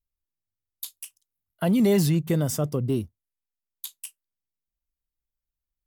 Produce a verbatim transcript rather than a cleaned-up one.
Anyị na-ezu ike na Satọde.